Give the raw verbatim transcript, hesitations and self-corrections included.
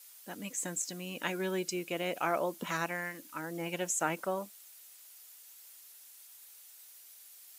That makes sense to me. I really do get it. Our old pattern, our negative cycle.